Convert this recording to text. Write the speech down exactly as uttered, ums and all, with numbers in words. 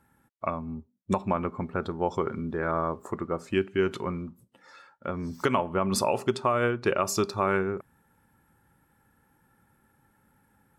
ähm, nochmal eine komplette Woche, in der fotografiert wird. Und ähm, genau, wir haben das aufgeteilt. Der erste Teil